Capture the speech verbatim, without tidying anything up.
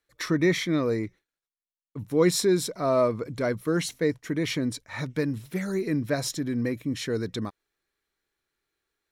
traditionally, voices of diverse faith traditions have been very invested in making sure that democracy